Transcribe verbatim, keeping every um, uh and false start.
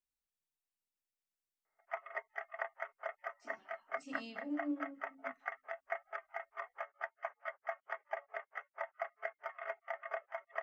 Chị chị cũng